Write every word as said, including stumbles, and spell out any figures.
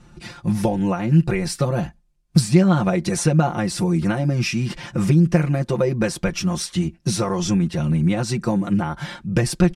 V online priestore? Vzdelávajte seba aj svojich najmenších v internetovej bezpečnosti zrozumiteľným jazykom na bezpečnosť